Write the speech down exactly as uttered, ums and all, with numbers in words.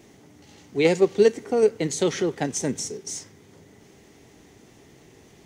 We have a political and social consensus